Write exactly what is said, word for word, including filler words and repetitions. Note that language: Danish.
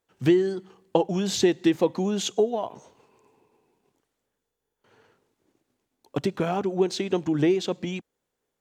ved at udsætte det for Guds ord. Og det gør du, uanset om du læser Bibelen,